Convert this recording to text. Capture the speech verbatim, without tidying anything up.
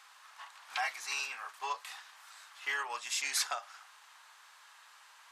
magazine or book. Here we'll just use a